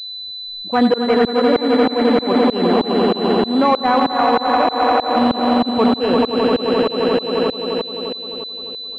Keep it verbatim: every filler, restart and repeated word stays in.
Cuando le respondes el por qué, ¿no? No da una hora y por qué.